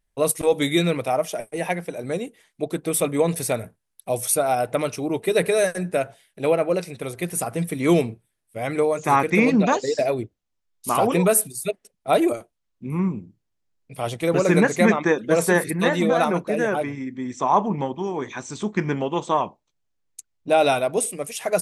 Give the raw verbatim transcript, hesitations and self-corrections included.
خلاص اللي هو بيجنر ما تعرفش اي حاجه في الالماني، ممكن توصل بي واحد في سنه او في ثمانية شهور. وكده كده انت اللي هو انا بقول لك انت لو ذاكرت ساعتين في اليوم، فاهم؟ اللي هو انت ذاكرت ساعتين مده قليله بس؟ قوي. ساعتين معقولة؟ بس بالظبط، ايوه. امم. فعشان كده بقول بس لك ده انت الناس كده ما بت... عملتش ولا بس سيلف الناس ستادي بقى ولا لو عملت اي كده حاجه. بي... بيصعبوا الموضوع ويحسسوك ان الموضوع صعب. لا لا لا، بص ما فيش حاجه